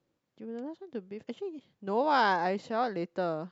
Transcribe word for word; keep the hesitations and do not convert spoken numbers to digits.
you were the last one to bathe actually no what I showered later